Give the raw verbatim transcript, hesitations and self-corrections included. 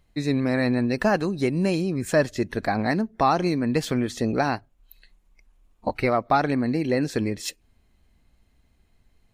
மேலே என்னந்துக்கு அது என்னையும் விசாரிச்சுட்டு இருக்காங்கன்னு பார்லிமெண்ட்டே சொல்லிடுச்சுங்களா. ஓகேவா, பார்லிமெண்ட் இல்லைன்னு சொல்லிடுச்சு.